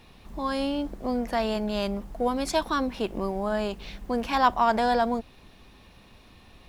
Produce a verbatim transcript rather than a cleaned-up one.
เฮ้ยมึงใจเย็นๆกูว่าไม่ใช่ความผิดมึงเว้ยมึงแค่รับออเดอร์แล้วมึง